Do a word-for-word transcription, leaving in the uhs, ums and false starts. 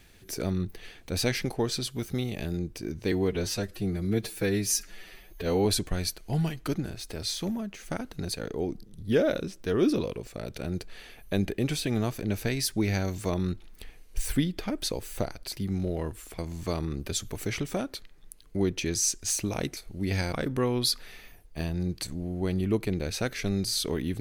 um, dissection courses with me, and they were dissecting the mid-face. They're always surprised, oh my goodness, there's so much fat in this area. Oh, yes, there is a lot of fat. And and interesting enough, in the face, we have um, three types of fat. The more of um, the superficial fat, which is slight. We have eyebrows. And when you look in dissections or even